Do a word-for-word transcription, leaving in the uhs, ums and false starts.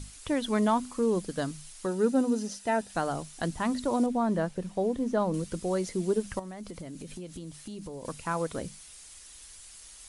Hunters were not cruel to them, for Reuben was a stout fellow, and thanks to Onawandah could hold his own with the boys who would have tormented him if he had been feeble or cowardly.